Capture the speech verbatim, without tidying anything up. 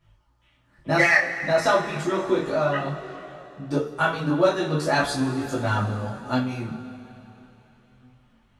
Now, yes. now South Beach, real quick. Uh, the I mean, the weather looks absolutely phenomenal. I mean,